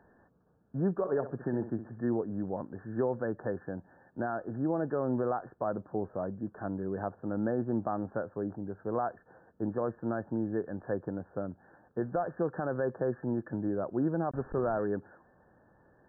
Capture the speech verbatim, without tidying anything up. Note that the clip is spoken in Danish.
you've got the opportunity to do what you want. This is your vacation. Now, if you want to go and relax by the poolside, you can do. We have some amazing band sets where you can just relax, enjoy some nice music, and take in the sun. If that's your kind of vacation, you can do that. We even have the solarium.